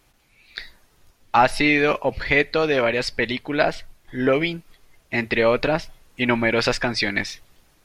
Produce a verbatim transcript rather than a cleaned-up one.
Ha sido objeto de varias películas, "Loving" entre otras, y numerosas canciones.